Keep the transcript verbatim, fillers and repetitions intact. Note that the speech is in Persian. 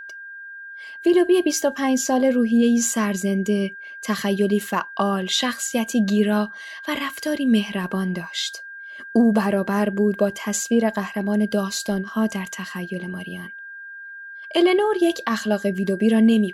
ویلوبی بیست و پنج ساله روحیه‌ای سرزنده، تخیلی فعال، شخصیتی گیرا و رفتاری مهربان داشت. او برابر بود با تصویر قهرمان داستانها در تخیل ماریان. النور یک اخلاق ویلوبی را نمی